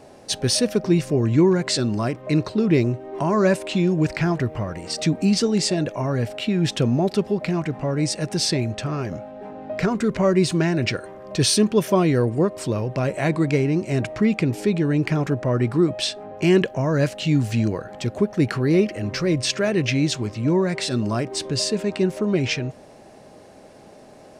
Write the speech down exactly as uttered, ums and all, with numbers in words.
specifically for Eurex and Lite, including R F Q with counterparties to easily send R F Qs to multiple counterparties at the same time. Counterparties Manager to simplify your workflow by aggregating and pre-configuring counterparty groups, and R F Q Viewer to quickly create and trade strategies with Eurex and Lite specific information